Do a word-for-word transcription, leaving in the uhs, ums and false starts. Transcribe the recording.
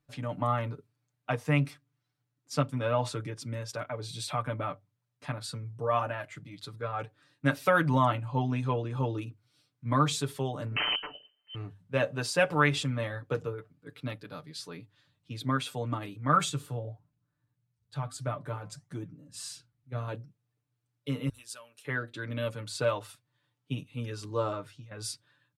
if you don't mind, I think something that also gets missed, I, I was just talking about kind of some broad attributes of God. In that third line, holy, holy, holy, merciful, and mm. that the separation there, but the, they're connected, obviously. He's merciful and mighty. Merciful talks about God's goodness. God, in, in his own character, in and of himself, he, he is love. He has